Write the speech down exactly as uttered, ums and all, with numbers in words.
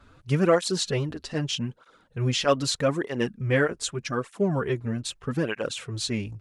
Give it our sustained attention, and we shall discover in it merits which our former ignorance prevented us from seeing.